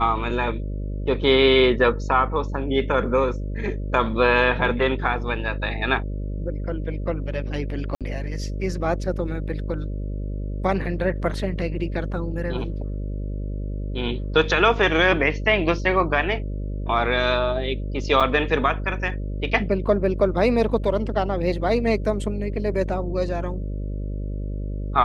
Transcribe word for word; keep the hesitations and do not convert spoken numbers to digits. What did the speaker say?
हाँ मतलब, क्योंकि जब साथ हो संगीत और दोस्त, तब अ, हर दिन खास बन जाता है है ना। बिल्कुल बिल्कुल मेरे भाई, बिल्कुल यार, इस इस बात से तो मैं बिल्कुल वन हंड्रेड परसेंट एग्री करता हूँ मेरे भाई। हम्म। हम्म, तो चलो फिर भेजते हैं एक दूसरे को गाने, और अ, एक किसी और दिन फिर बात करते हैं, ठीक है। बिल्कुल बिल्कुल भाई, मेरे को तुरंत गाना भेज भाई, मैं एकदम सुनने के लिए बेताब हुआ जा रहा हूँ। हाँ